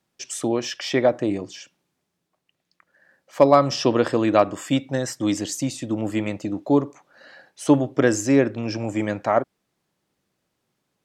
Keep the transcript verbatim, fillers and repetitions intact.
pessoas que chega até eles. Falámos sobre a realidade do fitness, do exercício, do movimento e do corpo, sobre o prazer de nos movimentar,